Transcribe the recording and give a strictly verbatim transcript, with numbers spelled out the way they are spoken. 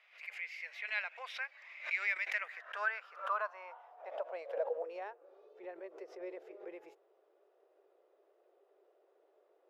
Así que felicitaciones a la POSA y obviamente a los gestores, gestoras de, de estos proyectos. La comunidad finalmente se beneficia.